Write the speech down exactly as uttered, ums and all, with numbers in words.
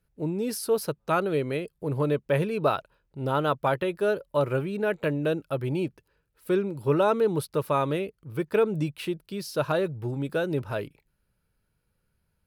उन्नीस सौ सत्तानवे में उन्होंने पहली बार नाना पाटेकर और रवीना टंडन अभिनीत फ़िल्म ग़ुलाम ए मुस्तफ़ा में विक्रम दीक्षित की सहायक भूमिका निभाई।